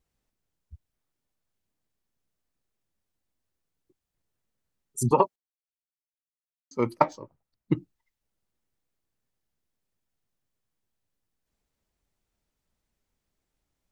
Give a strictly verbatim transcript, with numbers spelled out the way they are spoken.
بالظبط. بتحصل.